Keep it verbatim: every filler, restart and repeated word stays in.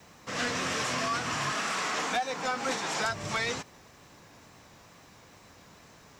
Pelican Bridge is that way.